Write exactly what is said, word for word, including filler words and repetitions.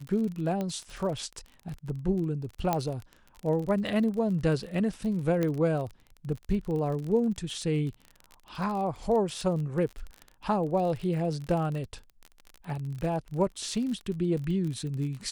good lance thrust at the bull in the plaza, or when anyone does anything very well, the people are wont to say, "How whoreson rip, how well he has done it," and that what seems to be abuse in the